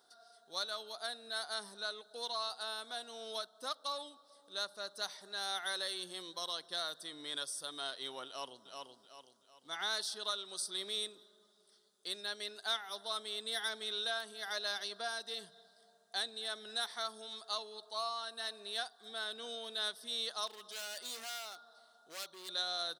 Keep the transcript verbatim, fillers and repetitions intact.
ولو أن أهل القرى آمنوا واتقوا لفتحنا عليهم بركات من السماء والأرض. معاشر المسلمين، إن من أعظم نعم الله على عباده أن يمنحهم أوطانا يأمنون في أرجائها وبلاد